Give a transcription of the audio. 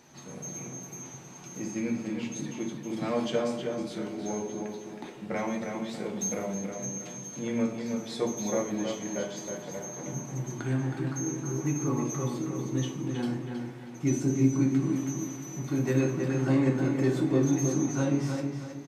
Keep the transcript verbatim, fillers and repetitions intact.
издигнат личности, които познават части, които се ръководят от брални, които се разбрални, и имат високо морални лични качества. Как възниква въпроса в днешно време? Тия съдии, които определят най-нета, те са обърнали с завист.